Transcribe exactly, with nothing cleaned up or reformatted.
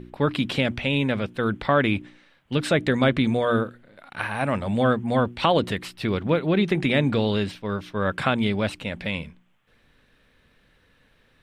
quirky campaign of a third party. Looks like there might be more, I don't know, more more politics to it. What what do you think the end goal is for, for a Kanye West campaign?